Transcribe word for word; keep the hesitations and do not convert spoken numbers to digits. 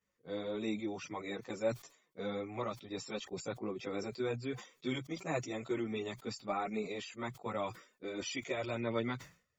légiós mag érkezett, maradt ugye Srećko Sekulović a vezetőedző. Tőlük mit lehet ilyen körülmények közt várni, és mekkora siker lenne, vagy meg